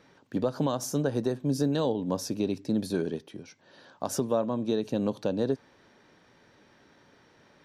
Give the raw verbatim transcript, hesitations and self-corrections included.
Bir bakıma aslında hedefimizin ne olması gerektiğini bize öğretiyor. Asıl varmam gereken nokta neresi?